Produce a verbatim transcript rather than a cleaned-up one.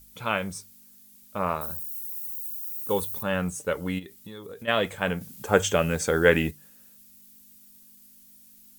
times uh, those plans that we, you know, Nally kind of touched on this already.